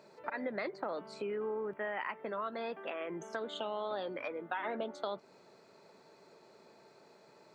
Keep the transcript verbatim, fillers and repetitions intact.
fundamental to the economic and social and, and environmental